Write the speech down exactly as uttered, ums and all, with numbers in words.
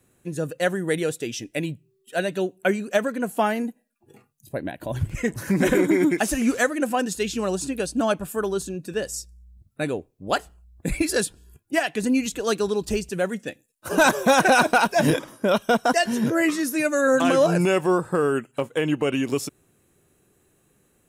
of every radio station, and he and I go, "Are you ever gonna find?" It's probably Matt calling me. I said, "Are you ever gonna find the station you want to listen to?" He goes, "No, I prefer to listen to this." And I go, "What?" And he says, "Yeah, because then you just get like a little taste of everything." that, that's the craziest thing I've ever heard in my I've life. I've never heard of anybody listening.